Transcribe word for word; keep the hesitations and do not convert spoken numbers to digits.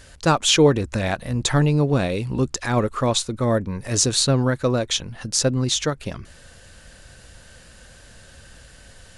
stopped short at that, and turning away, looked out across the garden as if some recollection had suddenly struck him.